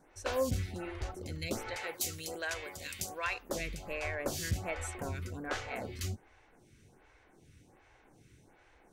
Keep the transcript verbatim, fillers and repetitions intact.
So cute. And next to her, Jamila with that bright red hair and her headscarf on her head.